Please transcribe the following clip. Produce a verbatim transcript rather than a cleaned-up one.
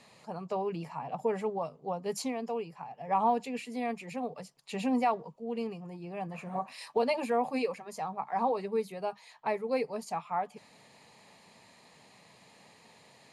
可能都离开了，或者是我我的亲人都离开了，然后这个世界上只剩我只剩下我孤零零的一个人的时候，我那个时候会有什么想法？然后我就会觉得，哎，如果有个小孩挺